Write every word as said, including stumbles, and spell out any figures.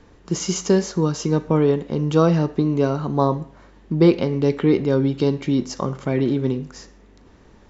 the sisters who are Singaporean enjoy helping their mum bake and decorate their weekend treats on Friday evenings